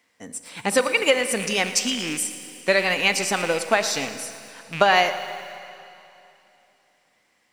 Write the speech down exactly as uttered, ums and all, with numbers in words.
And so we're going to get into some D M Ts that are going to answer some of those questions. But